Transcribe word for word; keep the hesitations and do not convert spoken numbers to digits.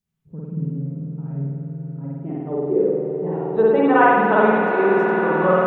I, I can't help you. Yeah. The thing that I can tell you to do is to look